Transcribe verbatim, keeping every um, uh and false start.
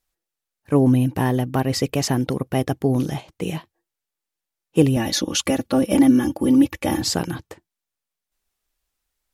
Ruumiin päälle varisi kesän turpeita puunlehtiä. Hiljaisuus kertoi enemmän kuin mitkään sanat.